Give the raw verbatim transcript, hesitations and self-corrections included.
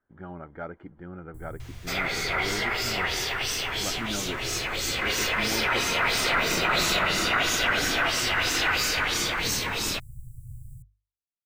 going, I've got to keep doing it, I've got to keep doing it. Let me know that it's more important.